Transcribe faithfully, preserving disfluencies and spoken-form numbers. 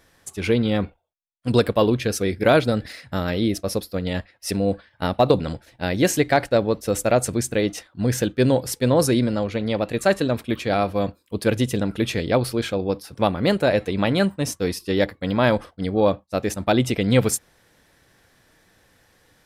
достижения благополучия своих граждан а, и способствования всему а, подобному. А, если как-то вот стараться выстроить мысль Пино, Спинозы именно уже не в отрицательном ключе, а в утвердительном ключе, я услышал вот два момента. Это имманентность, то есть я как понимаю, у него, соответственно, политика не выстраивается